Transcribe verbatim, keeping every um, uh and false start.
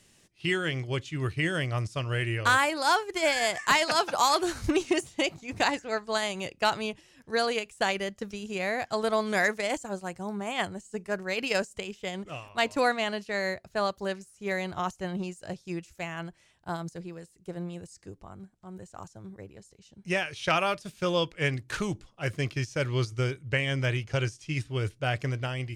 hearing what you were hearing on Sun Radio. I loved it. I loved all the music you guys were playing. It got me really excited to be here, a little nervous. I was like, oh man, this is a good radio station. Aww. My tour manager, Philip, lives here in Austin, and he's a huge fan. Um, so he was giving me the scoop on on this awesome radio station. Yeah, shout out to Philip and Coop, I think he said was the band that he cut his teeth with back in the nineties.